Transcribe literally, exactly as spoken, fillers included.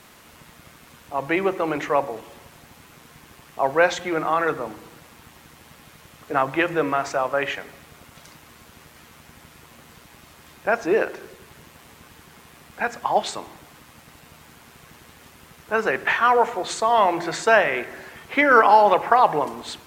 I'll be with them in trouble. I'll rescue and honor them. And I'll give them my salvation. That's it. That's awesome. That is a powerful psalm to say, here are all the problems,